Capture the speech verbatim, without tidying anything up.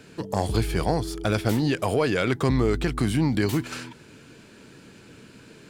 En référence à la famille royale, comme quelques-unes des rues